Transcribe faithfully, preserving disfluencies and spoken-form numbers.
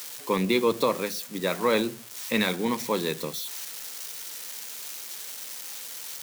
con Diego Torres Villarroel en algunos folletos.